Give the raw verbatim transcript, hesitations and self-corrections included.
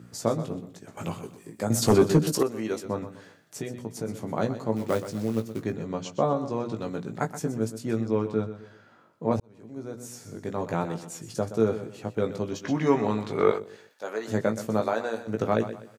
interessant und da waren auch ganz tolle Tipps drin, wie dass man zehn Prozent vom Einkommen gleich zum Monatsbeginn immer sparen sollte, damit in Aktien investieren sollte. Und was habe ich umgesetzt? Genau gar nichts. Ich dachte, ich habe ja ein tolles Studium und äh, da werde ich ja ganz von alleine mit rein